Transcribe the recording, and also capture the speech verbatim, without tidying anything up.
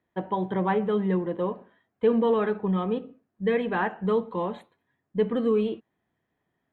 pel treball del llaurador té un valor econòmic derivat del cost de produir